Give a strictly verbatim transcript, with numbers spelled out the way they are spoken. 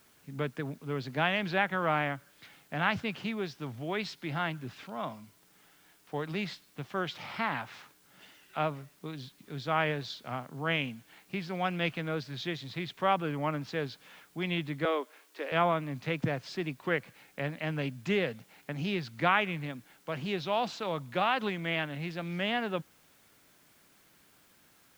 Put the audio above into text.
But the, there was a guy named Zechariah, and I think he was the voice behind the throne for at least the first half of Uz Uzziah's uh, reign. He's the one making those decisions. He's probably the one that says, we need to go to Ellen and take that city quick. And, and they did. And he is guiding him. But he is also a godly man, and he's a man of the